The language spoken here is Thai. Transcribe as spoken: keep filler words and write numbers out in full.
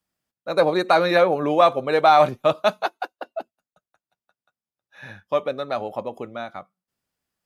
ตั้งแต่ผมติดตามพี่แล้วผมรู้ว่าผมไม่ได้บ้าคนเดียวโค้ชเป็นต้นแบบผมขอบพระคุณมากครับ